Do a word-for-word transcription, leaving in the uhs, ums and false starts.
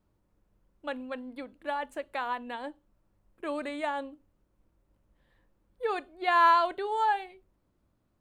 มันมันหยุดราชการนะรู้หรือยังหยุดยาวด้วย